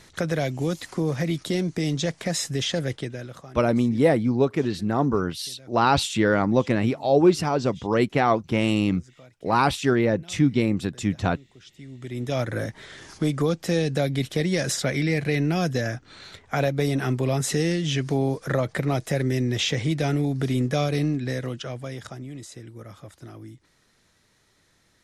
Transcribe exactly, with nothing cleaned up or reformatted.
قدر گوت کو هری کم پنجاه کس ده شبکه دل خانه. But I mean, yeah, you look at his numbers last year, I'm looking at, he always has a breakout game. Last year he had two games at two touch. وی گوت داگیرکاری اسرائیل رناده عربین امبولانس جبو راکرنا ترمین شهیدان و بریندارن لروج آوای خان یونس الگورا خفتناوی.